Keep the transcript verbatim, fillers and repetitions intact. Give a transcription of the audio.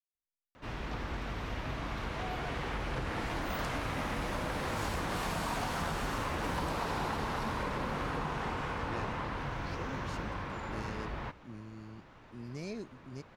Ya, şöyle bir şey, eee, ımm, ne ne